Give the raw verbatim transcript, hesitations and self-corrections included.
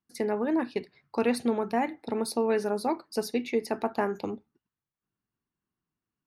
на винахід, корисну модель, промисловий зразок засвідчується патентом.